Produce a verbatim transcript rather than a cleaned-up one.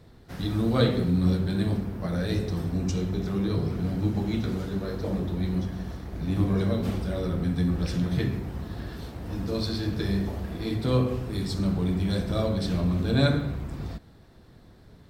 Y en Uruguay, que nos dependemos para esto mucho del petróleo, dependemos muy poquito para esto, no tuvimos el mismo problema como tener de repente en un plazo energético. Entonces, este, esto es una política de Estado que se va a mantener.